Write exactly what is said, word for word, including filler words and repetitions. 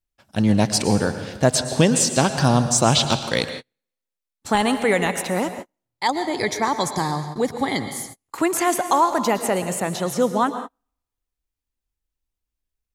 on your next order. That's quince.com slash upgrade. Planning for your next trip? Elevate your travel style with Quince. Quince has all the jet-setting essentials you'll want